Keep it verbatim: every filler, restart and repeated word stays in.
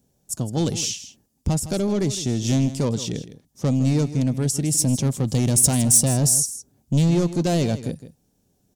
It's called Woollish. Pascal Woollish 准教授 from New York University Center for Data Science says, ニューヨーク大学